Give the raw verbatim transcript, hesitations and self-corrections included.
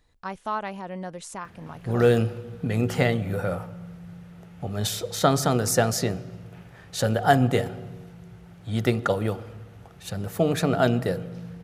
I thought I had another sack in my car. 无论明天如何，我们深深的相信，神的恩典一定够用，神的丰盛的恩典